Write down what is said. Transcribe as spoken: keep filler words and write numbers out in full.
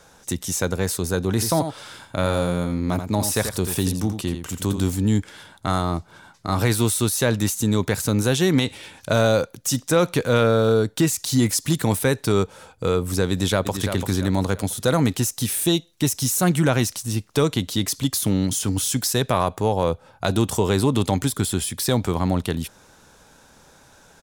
et qui s'adresse aux adolescents. Euh, maintenant, certes, Facebook est plutôt devenu un, un réseau social destiné aux personnes âgées, mais euh, TikTok, euh, qu'est-ce qui explique en fait, euh, euh, vous avez déjà apporté déjà quelques apporté éléments de réponse tout à l'heure, mais qu'est-ce qui fait, qu'est-ce qui singularise TikTok et qui explique son, son succès par rapport euh, à d'autres réseaux, d'autant plus que ce succès, on peut vraiment le qualifier.